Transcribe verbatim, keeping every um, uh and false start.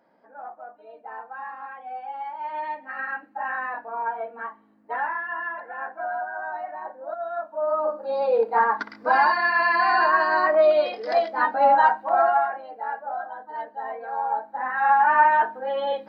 Было поле, да голос раздается, слышь.